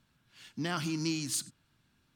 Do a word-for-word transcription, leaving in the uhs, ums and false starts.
Now he needs